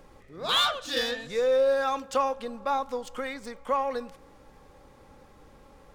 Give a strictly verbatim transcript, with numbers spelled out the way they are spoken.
Roaches? Yeah, I'm talking about those crazy crawling